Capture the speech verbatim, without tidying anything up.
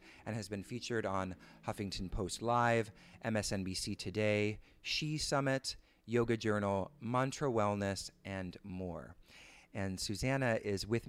and has been featured on Huffington Post Live, M S N B C Today, She Summit, Yoga Journal, Mantra Wellness, and more. And Susanna is with